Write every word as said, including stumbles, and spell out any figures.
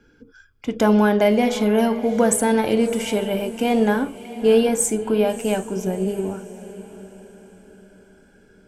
Tutamwandalia sherehe kubwa sana ili tusherehekee na yeye siku yake ya kuzaliwa.